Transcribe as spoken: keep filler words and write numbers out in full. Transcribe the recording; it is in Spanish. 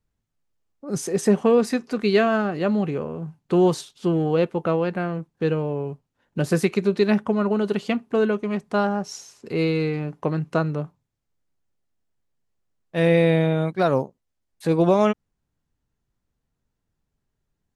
Ese ese juego siento que ya, ya murió. Tuvo su época buena, pero no sé si es que tú tienes como algún otro ejemplo de lo que me estás eh, comentando. Eh, claro, se ocupaba